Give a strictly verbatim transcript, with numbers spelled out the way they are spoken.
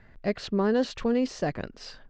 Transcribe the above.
x minus twenty seconds.